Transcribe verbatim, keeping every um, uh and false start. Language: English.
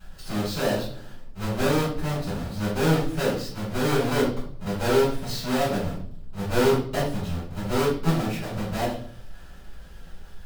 So it says, the very countenance, the very face, the very look, the very physiognomy, the very effigy, the very image of the dead